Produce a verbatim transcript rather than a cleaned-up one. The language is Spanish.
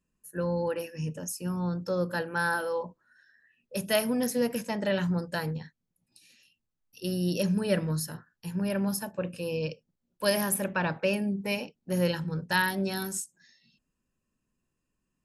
Flores, vegetación, todo calmado. Esta es una ciudad que está entre las montañas y es muy hermosa. Es muy hermosa porque puedes hacer parapente desde las montañas.